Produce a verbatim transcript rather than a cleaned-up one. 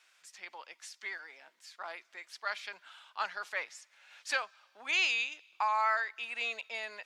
table experience, right? The expression on her face. So we are eating in